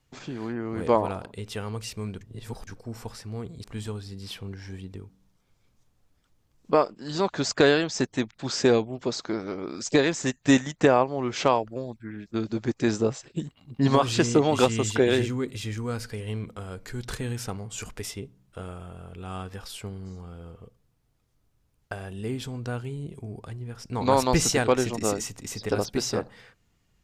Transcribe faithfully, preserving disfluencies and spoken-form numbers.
Oui, oui, oui, Ouais, ben, voilà, et tirer un maximum de... Il faut, du coup, forcément, il y a plusieurs éditions du jeu vidéo. ben, disons que Skyrim s'était poussé à bout parce que euh, Skyrim c'était littéralement le charbon du, de, de Bethesda. Il il Moi, marchait j'ai seulement grâce j'ai- à j'ai- j'ai Skyrim. joué, j'ai joué à Skyrim euh, que très récemment sur P C. Euh, la version euh, euh, Legendary ou anniversaire. Non, la Non, non, c'était spéciale. pas C'était légendaire. c'est- c'était- c'était C'était la la spéciale. spéciale.